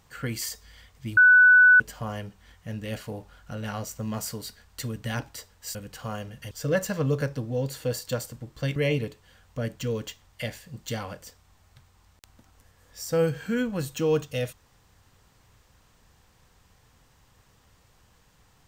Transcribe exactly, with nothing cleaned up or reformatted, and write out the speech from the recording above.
increase the over time, and therefore allows the muscles to adapt over time. And so let's have a look at the world's first adjustable plate created by George F. Jowett. So who was George F.